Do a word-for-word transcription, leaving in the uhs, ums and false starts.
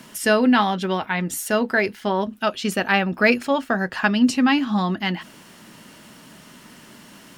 so knowledgeable. I'm so grateful. Oh, she said, I am grateful for her coming to my home and